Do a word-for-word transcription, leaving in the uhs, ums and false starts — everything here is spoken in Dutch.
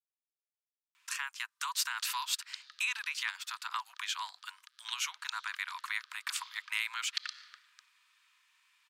Ja, dat staat vast. Eerder dit jaar startte Aroepis al een onderzoek en daarbij werden ook werkplekken van werknemers